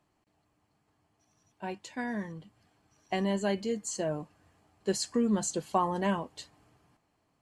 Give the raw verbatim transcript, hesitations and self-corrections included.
I turned, and as I did so, the screw must have fallen out.